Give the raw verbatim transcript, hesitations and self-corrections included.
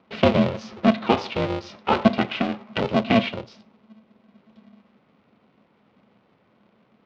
feelings that costumes, architecture, and locations.